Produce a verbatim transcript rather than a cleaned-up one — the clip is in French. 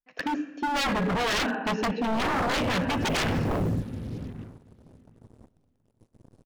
Christina de Brohat de cette union naît un petit garçon.